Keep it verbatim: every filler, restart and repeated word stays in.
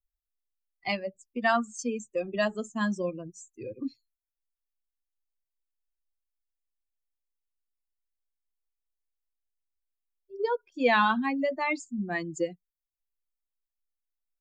Evet, biraz şey istiyorum, biraz da sen zorlan istiyorum. Yok ya, halledersin bence.